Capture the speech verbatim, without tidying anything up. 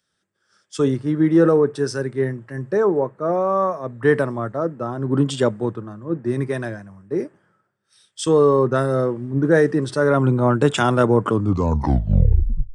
So, ఈ వీడియోలో వచ్చేసరికి ఏంటంటే, ఒక అప్డేట్ అనమాట. దాని గురించి చెప్పబోతున్నాను. దేనికైనా గానివ్వండి. సో, దా ముందుగా అయితే ఇన్‌స్టాగ్రామ్ లింక్ కావాలంటే ఛానల్ అబౌట్‌లో ఉంది దాంట్లో.